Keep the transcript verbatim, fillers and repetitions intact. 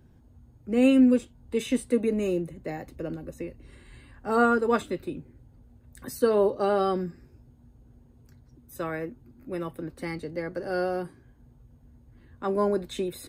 name, which they should still be named that, but I'm not gonna say it. Uh, the Washington team. So, um, sorry, I went off on a tangent there, but uh, I'm going with the Chiefs.